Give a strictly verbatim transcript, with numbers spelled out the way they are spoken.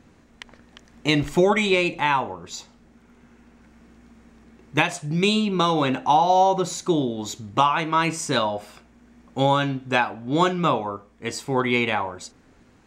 in forty-eight hours. That's me mowing all the schools by myself on that one mower is forty-eight hours.